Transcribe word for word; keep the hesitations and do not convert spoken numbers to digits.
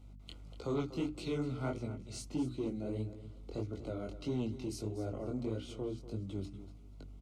Тоглолтыг Кевин Харлан, Стив Кер нарын тайлбартаагаар ти эн ти сувгаар орон дээр шууд дамжуулна.